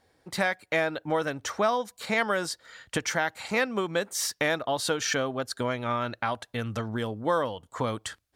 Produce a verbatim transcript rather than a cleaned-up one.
tech and more than twelve cameras to track hand movements and also show what's going on out in the real world. Quote,